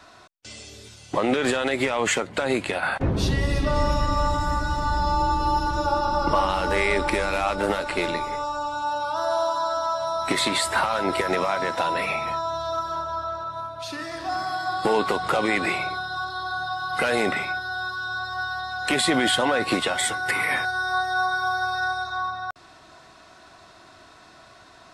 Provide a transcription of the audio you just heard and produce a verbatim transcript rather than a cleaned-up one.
मंदिर जाने की आवश्यकता ही क्या है? महादेव की आराधना के लिए किसी स्थान की अनिवार्यता नहीं है। वो तो कभी भी, कहीं भी, किसी भी समय की जा सकती है।